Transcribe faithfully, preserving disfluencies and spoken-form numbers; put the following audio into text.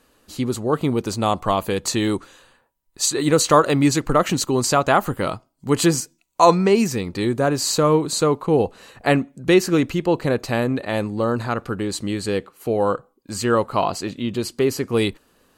he was working with this nonprofit to, you know, start a music production school in South Africa, which is amazing, dude. That is so, so cool. And basically people can attend and learn how to produce music for zero cost. You just basically